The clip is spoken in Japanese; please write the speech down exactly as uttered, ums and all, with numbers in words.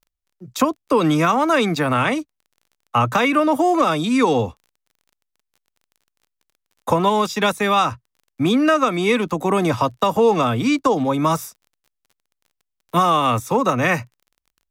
ちょっと似合わないんじゃない？赤色の方がいいよ。このお知らせはみんなが見えるところに貼った方がいいと思います。ああ、そうだね。